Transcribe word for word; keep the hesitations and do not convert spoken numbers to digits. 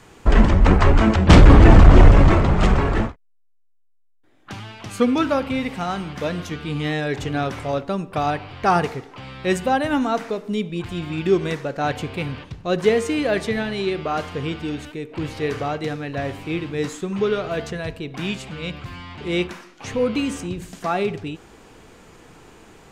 सुंबुल तौकीर खान बन चुकी हैं अर्चना गौतम का टारगेट। इस बारे में हम आपको अपनी बीती वीडियो में बता चुके हैं और जैसे ही अर्चना ने ये बात कही थी उसके कुछ देर बाद ही हमें लाइव फीड में सुंबुल और अर्चना के बीच में एक छोटी सी फाइट भी